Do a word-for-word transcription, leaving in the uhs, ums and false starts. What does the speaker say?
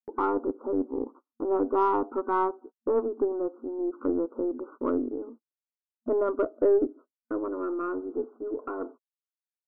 are at the table, and that God provides everything that you need for your table for you. And number eight, I want to remind you that you are